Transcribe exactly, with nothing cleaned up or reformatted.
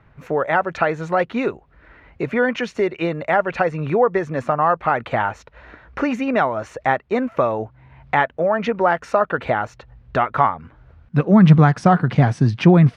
for advertisers like you. If you're interested in advertising your business on our podcast, please email us at info at orange and black soccer cast dot com. The Orange and Black Soccer Cast is joined